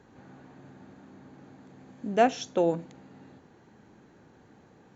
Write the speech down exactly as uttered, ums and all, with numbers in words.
да что